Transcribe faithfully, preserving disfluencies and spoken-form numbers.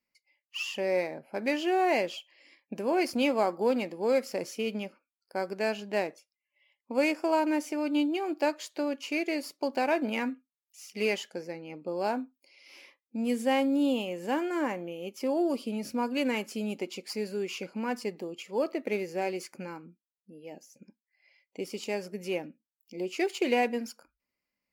«Шеф, обижаешь? Двое с ней в вагоне, двое в соседних. Когда ждать? Выехала она сегодня днем, так что через полтора дня. Слежка за ней была». «Не за ней, за нами. Эти олухи не смогли найти ниточек, связующих мать и дочь, вот и привязались к нам». «Ясно. Ты сейчас где?» «Лечу в Челябинск».